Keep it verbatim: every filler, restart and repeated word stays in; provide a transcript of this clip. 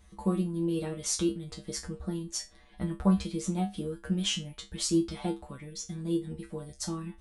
accordingly made out a statement of his complaints, and appointed his nephew a commissioner to proceed to headquarters and lay them before the Tsar.